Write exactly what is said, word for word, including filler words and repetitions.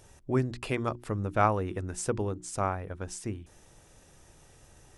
Wind came up from the valley in the sibilant sigh of a sea.